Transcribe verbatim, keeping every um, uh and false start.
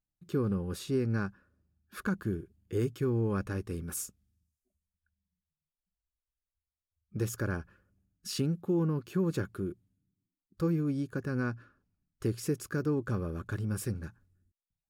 教の教えが深く影響を与えています。ですから信仰の強弱という言い方が適切かどうかは分かりませんが、